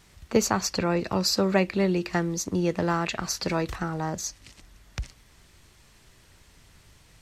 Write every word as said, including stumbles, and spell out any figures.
This asteroid also regularly comes near the large asteroid Pallas.